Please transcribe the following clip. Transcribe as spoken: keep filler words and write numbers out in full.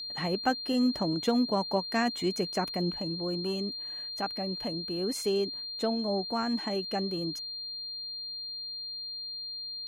喺北京同中國國家主席習近平會面。習近平表示，中澳關係近年